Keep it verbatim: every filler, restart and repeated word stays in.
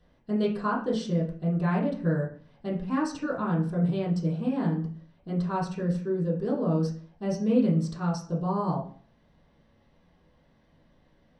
And they caught the ship and guided her, and passed her on from hand to hand, and tossed her through the billows as maidens toss the ball.